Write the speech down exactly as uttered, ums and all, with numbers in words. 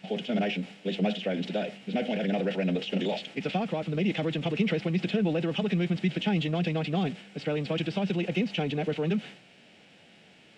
for determination, at least for most Australians today. There's no point having another referendum that's going to be lost. It's a far cry from the media coverage and public interest when Mister Turnbull led the Republican movement's bid for change in nineteen ninety-nine. Australians voted decisively against change in that referendum.